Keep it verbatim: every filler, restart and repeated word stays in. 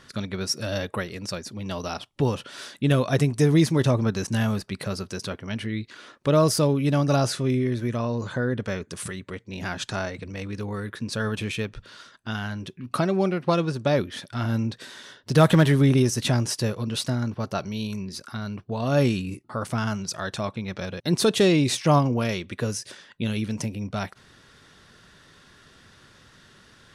It's going to give us uh, great insights. We know that. But, you know, I think the reason we're talking about this now is because of this documentary. But also, you know, in the last few years, we'd all heard about the Free Britney hashtag and maybe the word conservatorship and kind of wondered what it was about. And the documentary really is the chance to understand what that means and why her fans are talking about it in such a strong way. Because, you know, even thinking back